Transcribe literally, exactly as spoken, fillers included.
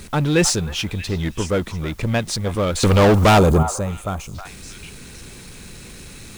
And listen, she continued provokingly, commencing a verse of an old ballad in the same fashion.